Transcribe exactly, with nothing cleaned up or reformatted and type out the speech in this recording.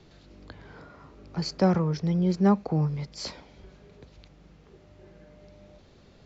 осторожно незнакомец